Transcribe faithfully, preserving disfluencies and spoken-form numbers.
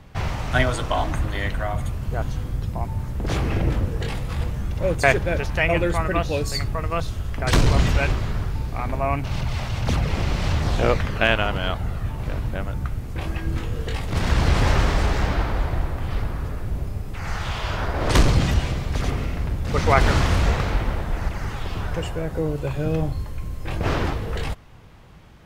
I think it was a bomb from the aircraft. Yes, it's a bomb. Oh, okay, shit, that just staying in front of us. Close. Staying in front of us. Guys, left bed. I'm alone. Yep, and I'm out. God damn it. Bushwhacker. Push back over the hill.